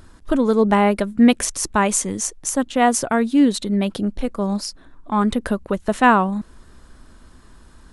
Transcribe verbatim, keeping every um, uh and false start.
Put a little bag of mixed spices, such as are used in making pickles, on to cook with the fowl.